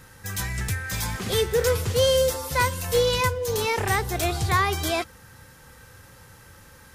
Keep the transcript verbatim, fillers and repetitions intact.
И грустить совсем не разрешает.